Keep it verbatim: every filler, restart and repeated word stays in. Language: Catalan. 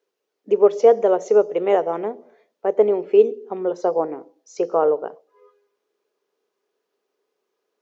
Divorciat de la seva primera dona, va tenir un fill amb la segona, psicòloga.